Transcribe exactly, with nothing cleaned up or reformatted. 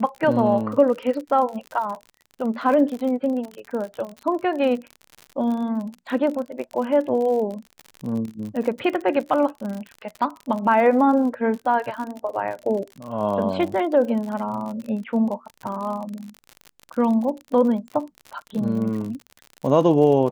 바뀌어서 음. 그걸로 계속 싸우니까 좀 다른 기준이 생긴 게 그 좀 성격이 좀 자기 고집 있고 해도 음. 이렇게 피드백이 빨랐으면 좋겠다? 막 말만 그럴싸하게 하는 거 말고 아. 좀 실질적인 사람이 좋은 것 같다. 뭐 그런 거? 너는 있어? 바뀐 음. 어, 나도 뭐